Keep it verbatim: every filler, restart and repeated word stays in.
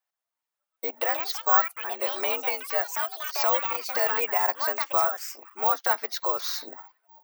It runs for and maintains a southeasterly direction for most of its course.